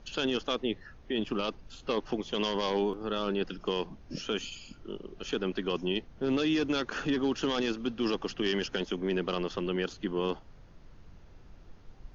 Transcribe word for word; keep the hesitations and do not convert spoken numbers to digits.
W przestrzeni ostatnich pięciu lat stok funkcjonował realnie tylko sześć siedem tygodni. No i jednak jego utrzymanie zbyt dużo kosztuje mieszkańców gminy Baranów Sandomierski, bo